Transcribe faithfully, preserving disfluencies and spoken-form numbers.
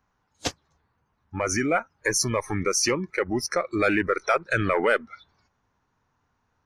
Mozilla es una fundación que busca la libertad en la web.